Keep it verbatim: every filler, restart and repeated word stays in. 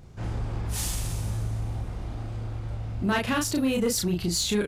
My castaway this week is Stuart